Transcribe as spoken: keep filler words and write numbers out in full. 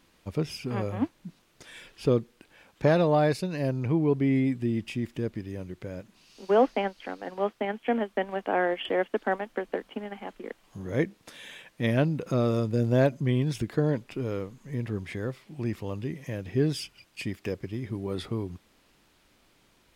office. Mm-hmm. Uh, so Pat Eliason, and who will be the chief deputy under Pat? Will Sandstrom, and Will Sandstrom has been with our sheriff's department for thirteen and a half years. Right. And uh, then that means the current uh, interim sheriff, Leif Lundy, and his chief deputy, who was whom?